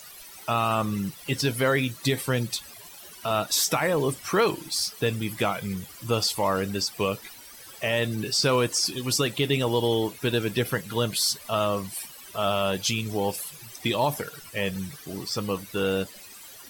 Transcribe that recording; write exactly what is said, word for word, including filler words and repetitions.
um, it's a very different uh, style of prose than we've gotten thus far in this book. And so it's it was like getting a little bit of a different glimpse of uh, Gene Wolfe, the author, and some of the